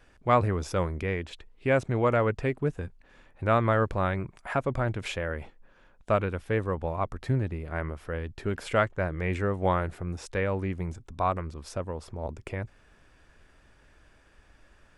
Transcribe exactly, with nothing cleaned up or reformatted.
While he was so engaged, he asked me what I would take with it, and on my replying, half a pint of sherry, thought it a favorable opportunity, I am afraid, to extract that measure of wine from the stale leavings at the bottoms of several small decanters.